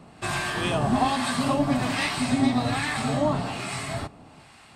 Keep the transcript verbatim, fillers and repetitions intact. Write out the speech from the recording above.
We are.